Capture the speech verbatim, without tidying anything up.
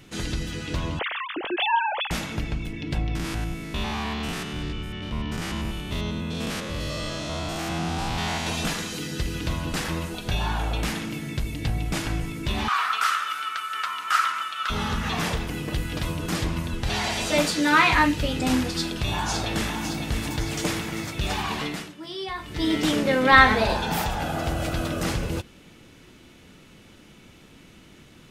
So tonight I'm feeding the chickens. We are feeding the rabbits.